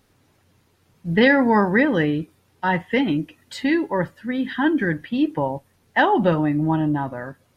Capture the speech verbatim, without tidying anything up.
There were really, I think, two or three hundred people elbowing one another.